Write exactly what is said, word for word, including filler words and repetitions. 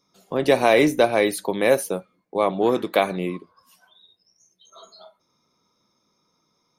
Onde a raiz da raiz começa, o amor do carneiro.